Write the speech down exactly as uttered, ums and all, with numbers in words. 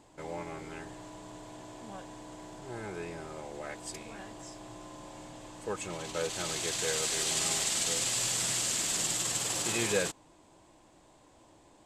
The one on there. What? Uh, the, you know, the waxy. Wax. Fortunately, by the time we get there, it'll be one off. But you do that.